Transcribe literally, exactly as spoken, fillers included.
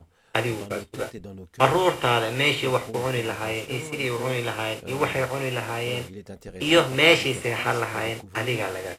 adigu caruurtaada meeshii wax ku cuni lahaayeen iyo sidii cuni lahaayeen iyo waxay cuni lahaayeen iyo meeshii seexan lahaayeen adiga laga